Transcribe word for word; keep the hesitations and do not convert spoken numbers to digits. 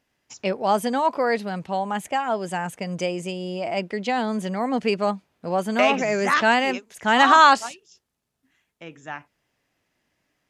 It wasn't awkward when Paul Mescal was asking Daisy Edgar Jones and normal people. It wasn't awkward. Exactly. It was kind of, it was kind of hot. Right? Exactly.